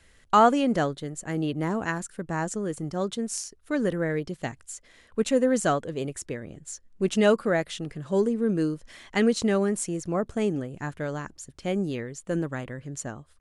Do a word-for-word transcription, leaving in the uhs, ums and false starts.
All the indulgence I need now ask for Basil is indulgence for literary defects, which are the result of inexperience, which no correction can wholly remove, and which no one sees more plainly after a lapse of ten years than the writer himself.